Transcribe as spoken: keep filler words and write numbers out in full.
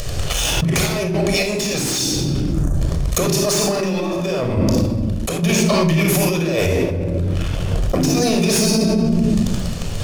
Be kind, don't be anxious. Go tell someone you love them. Go do something beautiful today. I'm telling you, this is